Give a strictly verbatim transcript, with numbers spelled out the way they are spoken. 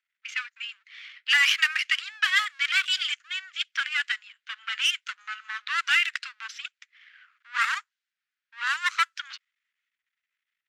بيساوي اتنين. لأ إحنا محتاجين بقى نلاقي الاتنين دي بطريقة تانية. طب ما ليه؟ طب ما الموضوع direct وبسيط، وأهو وهو خط مس